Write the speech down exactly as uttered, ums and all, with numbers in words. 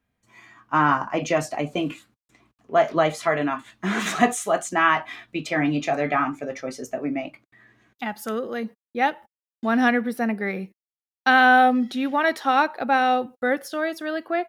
Uh, I just, I think let, life's hard enough. let's, let's not be tearing each other down for the choices that we make. Absolutely. Yep. one hundred percent agree. Um, do you want to talk about birth stories really quick?